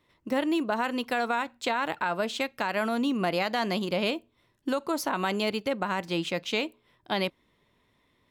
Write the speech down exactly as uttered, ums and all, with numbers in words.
ઘરની બહાર નીકળવા ચાર આવશ્યક કારણોની મર્યાદા નહીં રહે, લોકો સામાન્ય રીતે બહાર જઈ શકશે અને